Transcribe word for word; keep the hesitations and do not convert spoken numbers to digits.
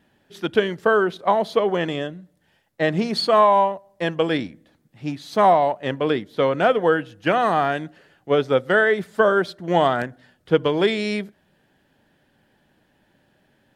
The tomb first also went in, and he saw and believed. He saw and believed. So in other words, John was the very first one to believe